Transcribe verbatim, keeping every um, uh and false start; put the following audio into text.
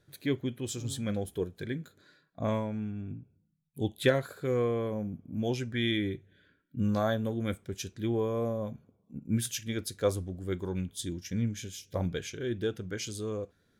такива, които всъщност има много сторителинг. От тях може би най-много ме е впечатлила, мисля, че книгата се казва Богове, гробници и учени, мисля, че там беше. Идеята беше за